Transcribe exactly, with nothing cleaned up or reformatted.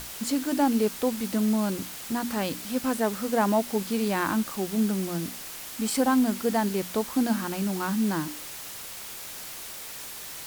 मोनसे गोदान लेपटप बिदोंमोन, नाथाय हेफाजाब होग्रा मावख'गिरिया आंखौ बुंदोंमोन बिसोर आंनो गोदान लेपटप होनो हानाय नङा होन्ना।